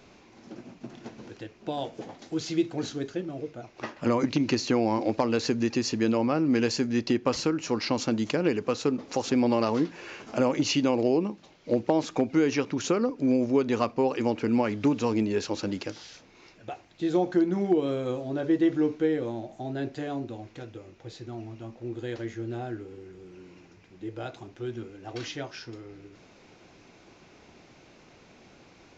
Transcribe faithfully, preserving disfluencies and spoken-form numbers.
Peut-être pas aussi vite qu'on le souhaiterait, mais on repart. Alors, ultime question, hein. On parle de la C F D T, c'est bien normal, mais la C F D T n'est pas seule sur le champ syndical, elle n'est pas seule forcément dans la rue. Alors ici, dans le Rhône, on pense qu'on peut agir tout seul ou on voit des rapports éventuellement avec d'autres organisations syndicales? Bah, disons que nous, euh, on avait développé en, en interne, dans le cadre d'un précédent d'un congrès régional, euh, de débattre un peu de la recherche euh,